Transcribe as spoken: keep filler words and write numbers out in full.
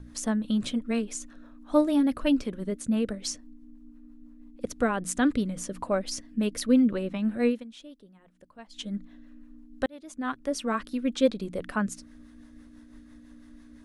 some ancient race, wholly unacquainted with its neighbors. Its broad stumpiness, of course, makes wind-waving or even shaking out of the question, but it is not this rocky rigidity that constitutes